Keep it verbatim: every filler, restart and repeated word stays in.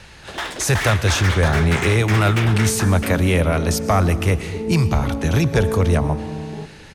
settantacinque anni e una lunghissima carriera alle spalle che in parte ripercorriamo